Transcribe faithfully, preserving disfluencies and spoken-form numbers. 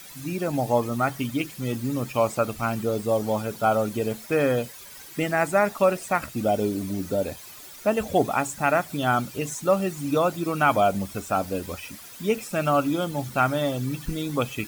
زیر مقاومت یک میلیون و چهارصد و پنجاه هزار واحد قرار گرفته، به نظر کار سختی برای عبور داره. ولی خب از طرفی هم اصلاح زیادی رو نباید متصور باشید. یک سناریو محتمل میتونه این باشه